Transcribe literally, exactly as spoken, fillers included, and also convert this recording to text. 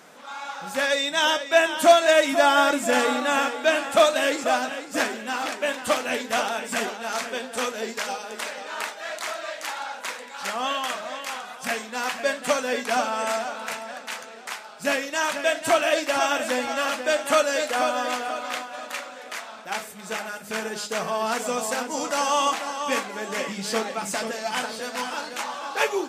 زینب بنت لیدر زینب بنت لیدر زینب بنت لیدر زینب بنت لیدر زینب بنت لیدر زینب بنت لیدر زینب بنت لیدر دف میزنن فرشته ها از آسمونا ولوله ای شد وسط عرش معلا بگو